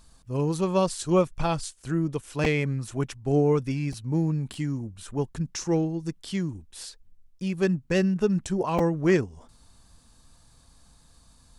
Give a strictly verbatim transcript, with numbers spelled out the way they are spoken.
Those of us who have passed through the flames which bore these moon cubes will control the cubes, even bend them to our will.